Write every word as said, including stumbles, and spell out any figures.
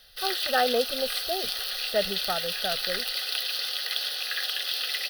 "How should I make a mistake?" said his father sharply.